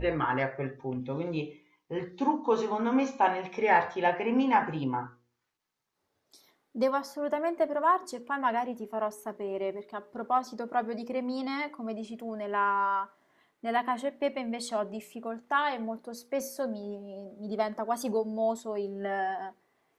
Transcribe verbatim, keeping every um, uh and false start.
male a quel punto. Quindi il trucco secondo me sta nel crearti la cremina prima. Devo assolutamente provarci e poi magari ti farò sapere, perché a proposito proprio di cremine, come dici tu, nella, nella cacio e pepe invece ho difficoltà e molto spesso mi, mi diventa quasi gommoso il,